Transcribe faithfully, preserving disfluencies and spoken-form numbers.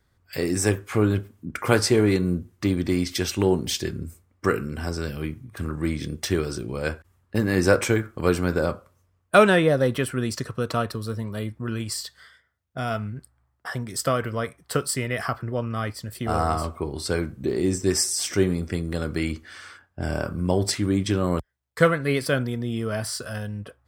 Is the Criterion D V Ds just launched in Britain, hasn't it? Or kind of region two, as it were. Is that true? Have I just made that up? Oh, no, yeah, they just released a couple of titles. I think they released... Um, I think it started with like Tootsie and It Happened One Night and a few others. Ah, cool. So is this streaming thing going to be uh, multi-regional? Currently it's only in the U S, and